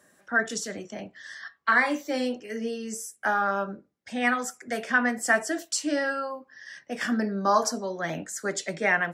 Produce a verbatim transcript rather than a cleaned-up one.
purchased anything. I think these um, panels, they come in sets of two. They come in multiple lengths, which again, I'm